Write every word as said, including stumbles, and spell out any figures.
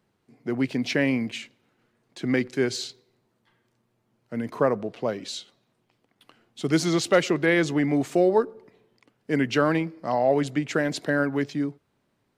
that we can change to make this an incredible place. So this is a special day as we move forward in a journey. I'll always be transparent with you.